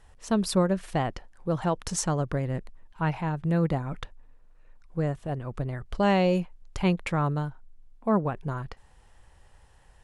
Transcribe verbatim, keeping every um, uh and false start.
Some sort of fete will help to celebrate it, I have no doubt, with an open-air play, tank drama, or whatnot.